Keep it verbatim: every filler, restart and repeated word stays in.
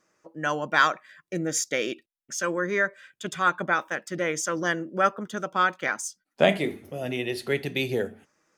know about in the state. So we're here to talk about that today. So Len, welcome to the podcast. Thank you. Well, Anita, it's great to be here.